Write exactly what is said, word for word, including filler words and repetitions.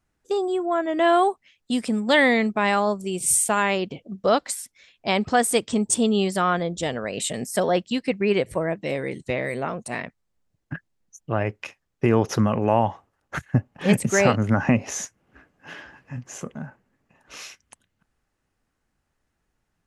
Anything you want to know, you can learn by all of these side books. And plus, it continues on in generations. So, like, you could read it for a very, very long time. It's like the ultimate law. It's It great. sounds nice. It's uh,